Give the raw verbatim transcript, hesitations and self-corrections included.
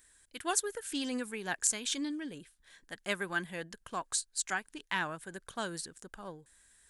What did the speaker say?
It was with a feeling of relaxation and relief that everyone heard the clocks strike the hour for the close of the poll.